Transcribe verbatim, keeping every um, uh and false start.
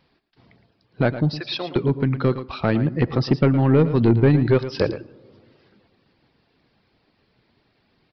La conception de OpenCog Prime est principalement l'œuvre de Ben Goertzel.